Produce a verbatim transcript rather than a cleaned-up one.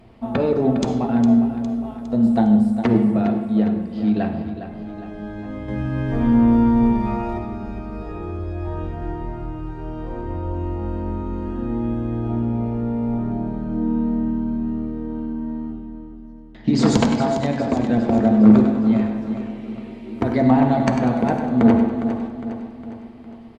perumpamaan tentang domba yang hilang. Yesus bertanya kepada para muridnya, bagaimana pendapatmu?